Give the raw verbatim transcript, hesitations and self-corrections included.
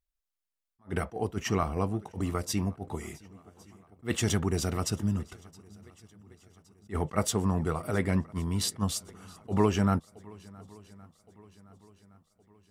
Magda pootočila hlavu k obývacímu pokoji. Večeře bude za dvacet minut. Jeho pracovnou byla elegantní místnost, obložena